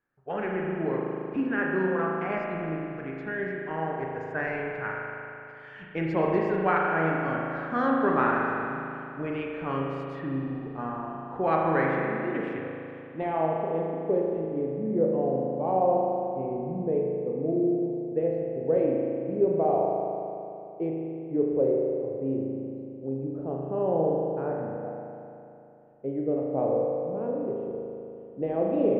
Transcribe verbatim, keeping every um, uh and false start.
Want him to do what he's not doing what I'm asking him to do, but it turns you on at the same time. And so this is why I am uncompromising when it comes to um, cooperation and leadership. Now, to answer the question, if you're your own boss and you make the moves, that's great. Be a boss in your place of business. When you come home, I am the boss. And you're going to follow my leadership. Now, again,